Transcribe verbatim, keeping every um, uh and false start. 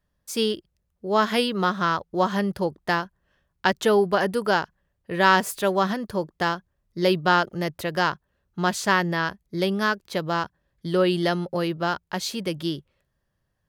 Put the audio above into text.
ꯁꯤ ꯋꯥꯍꯩ ꯃꯍꯥ ꯋꯥꯍꯟꯊꯣꯛꯇ ꯑꯆꯧꯕ ꯑꯗꯨꯒ ꯔꯥꯁꯇ꯭ꯔ ꯋꯥꯍꯟꯊꯣꯛꯇ ꯂꯩꯕꯥꯛ ꯅꯠꯇ꯭ꯔꯒ ꯃꯁꯥꯅ ꯂꯩꯉꯥꯛꯆꯕ ꯂꯣꯏꯂꯝ ꯑꯣꯏꯕ ꯑꯁꯤꯗꯒꯤ